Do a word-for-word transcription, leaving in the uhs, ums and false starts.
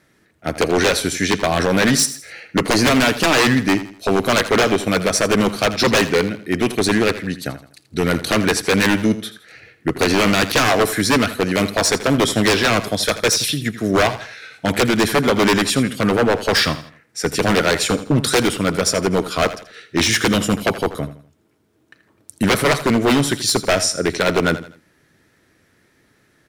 Interrogé à ce sujet par un journaliste, le président américain a éludé, provoquant la colère de son adversaire démocrate Joe Biden et d'autres élus républicains. Donald Trump laisse planer le doute. Le président américain a refusé, mercredi vingt-trois septembre, de s'engager à un transfert pacifique du pouvoir en cas de défaite lors de l'élection du trois novembre prochain, s'attirant les réactions outrées de son adversaire démocrate et jusque dans son propre camp. Il va falloir que nous voyions ce qui se passe, a déclaré Donald Trump.